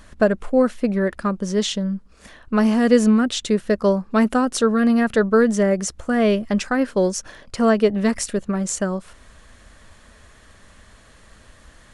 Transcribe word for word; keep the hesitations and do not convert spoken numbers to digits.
but a poor figure at composition. My head is much too fickle. My thoughts are running after birds' eggs, play, and trifles, till I get vexed with myself.